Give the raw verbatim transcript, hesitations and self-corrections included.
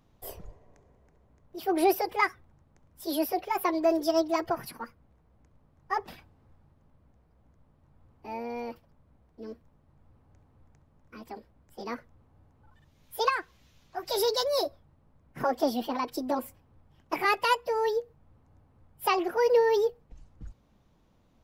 Il faut que je saute là. Si je saute là, ça me donne direct la porte, je crois. Hop. Euh... Non. Attends, c'est là. C'est là. Ok, j'ai gagné. Ok, je vais faire la petite danse. Ratatouille. Sale grenouille.